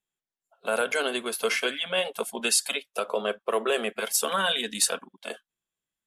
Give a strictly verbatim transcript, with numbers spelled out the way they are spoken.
La ragione di questo scioglimento fu descritta come problemi personali e di salute.